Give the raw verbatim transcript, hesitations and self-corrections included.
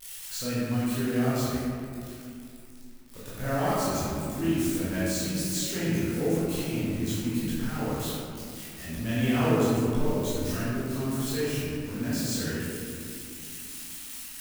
excited my curiosity. But the paroxysm of grief that had seized the stranger overcame his weakened powers, and many hours of repose and tranquil conversation were necessary.